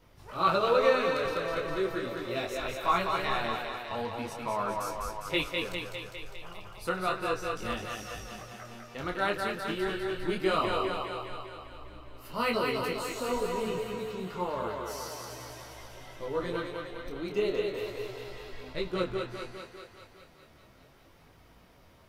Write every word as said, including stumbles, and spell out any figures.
Ah, uh, hello again. There's so much I can do for you. Yes, I finally have all of these cards. Take, take, take, take, take. Certain about this? Yes. Get my gratitude, here we go. Finally, it's so many freaking cards. But we're gonna, we did it. Hey, good, good, good, good, good.